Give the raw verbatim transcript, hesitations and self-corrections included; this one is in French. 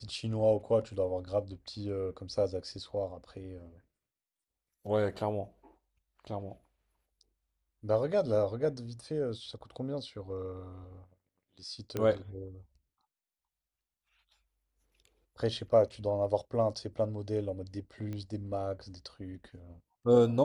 Style chinois ou quoi, tu dois avoir grave de petits euh, comme ça, accessoires après. euh. Ouais, clairement. Clairement. Bah regarde là, regarde vite fait, euh, ça coûte combien sur euh, les sites Ouais. de. Après, je sais pas, tu dois en avoir plein, tu sais, plein de modèles en mode des plus, des max, des trucs. euh. Euh, non,